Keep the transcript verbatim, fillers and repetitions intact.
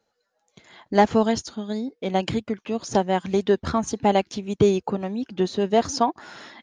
La foresterie et l'agriculture s'avèrent les deux principales activités économiques de ce versant